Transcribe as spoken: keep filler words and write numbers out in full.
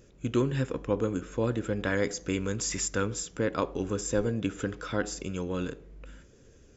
You don't have A problem with four different direct payment systems spread out over Seven different cards in your wallet